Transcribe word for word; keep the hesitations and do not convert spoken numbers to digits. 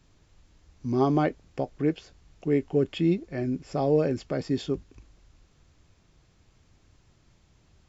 Marmite Pork Ribs Kuih Kochi and Sour and Spicy Soup